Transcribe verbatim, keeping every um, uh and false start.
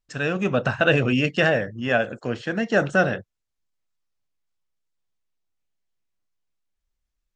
पूछ रहे हो कि बता रहे हो, ये क्या है? ये क्वेश्चन है कि आंसर है?